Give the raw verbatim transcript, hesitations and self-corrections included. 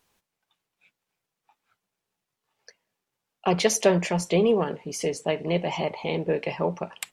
I just don't trust anyone who says they've never had Hamburger Helper.